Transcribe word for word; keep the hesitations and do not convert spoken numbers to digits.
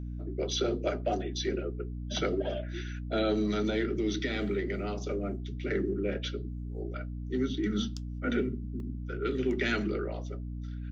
I got served by bunnies, you know, but so what? Um, and they, there was gambling, and Arthur liked to play roulette and all that. He was he was quite a, a little gambler, Arthur.